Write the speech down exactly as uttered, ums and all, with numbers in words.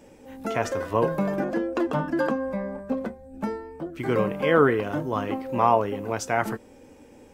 cast a vote. If you go to an area like Mali in West Africa,